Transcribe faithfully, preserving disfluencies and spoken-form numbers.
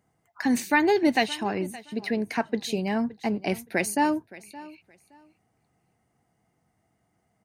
Confronted with a choice between cappuccino and espresso,